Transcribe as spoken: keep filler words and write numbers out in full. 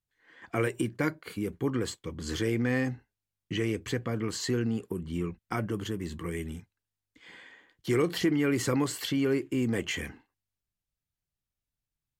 Ale i tak je podle stop zřejmé, že je přepadl silný oddíl a dobře vyzbrojený. Ti lotři měli samostříly i meče.